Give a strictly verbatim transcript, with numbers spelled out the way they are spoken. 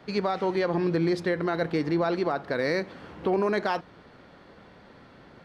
की बात होगी। अब हम दिल्ली स्टेट में अगर केजरीवाल की बात करें तो उन्होंने कहा